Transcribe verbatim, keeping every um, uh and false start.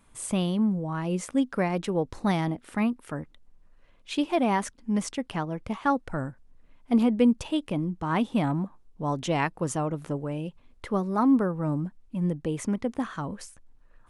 same wisely gradual plan at Frankfurt. She had asked Mister Keller to help her, and had been taken by him, while Jack was out of the way, to a lumber room in the basement of the house,